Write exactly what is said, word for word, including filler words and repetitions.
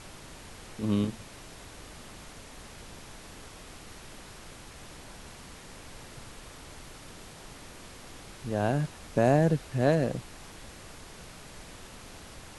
Mhm. यार पैर है।